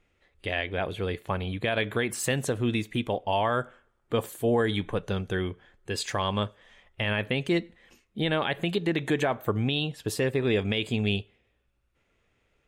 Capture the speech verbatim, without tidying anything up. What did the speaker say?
gag. That was really funny. You got a great sense of who these people are before you put them through this trauma. And I think it, you know, I think it did a good job for me specifically of making me